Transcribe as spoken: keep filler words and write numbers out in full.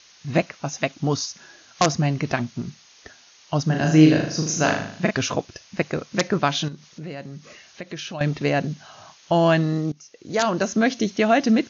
weg, was weg muss, aus meinen Gedanken, aus meiner Seele sozusagen weggeschrubbt, wegge, weggewaschen werden, weggeschäumt werden. Und ja, und das möchte ich dir heute mitgeben.